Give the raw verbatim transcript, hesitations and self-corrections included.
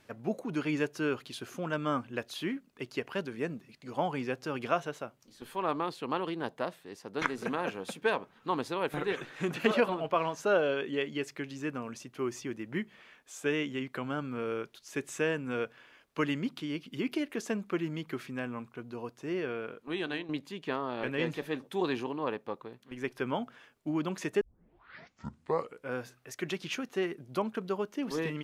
Il y a beaucoup de réalisateurs qui se font la main là-dessus et qui après deviennent des grands réalisateurs grâce à ça. Ils se font la main sur Mallory Nataf et ça donne des images superbes. Non mais c'est vrai, il faut le dire. D'ailleurs, en parlant de ça, il y, y a ce que je disais dans le site aussi au début, c'est il y a eu quand même euh, toute cette scène euh, polémique. Il y, il y a eu quelques scènes polémiques au final dans le Club Dorothée. Euh... Oui, il y en a une mythique hein, qui, a une... qui a fait le tour des journaux à l'époque. Ouais. Exactement. Où donc c'était... Euh, Est-ce que Jackie Cho était dans le Club Dorothée ou oui. C'était une